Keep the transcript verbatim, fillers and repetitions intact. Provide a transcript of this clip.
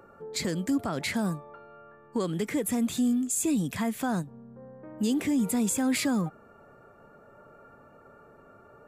成都宝创，我们的客餐厅现已开放，您可以在销售、